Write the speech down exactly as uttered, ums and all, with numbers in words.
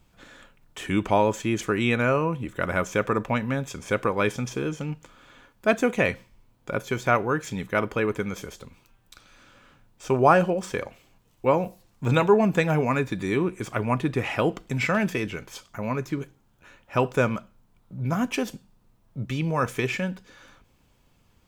two policies for E and O. You've got to have separate appointments and separate licenses, and that's okay. That's just how it works, and you've got to play within the system. So why wholesale? Well, the number one thing I wanted to do is I wanted to help insurance agents. I wanted to help them not just be more efficient,